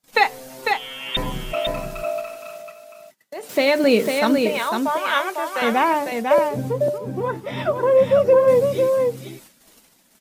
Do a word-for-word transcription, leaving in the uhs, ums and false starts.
Sadly, it's Sadly, something else. Something I'm just say that. Say that. What is he doing?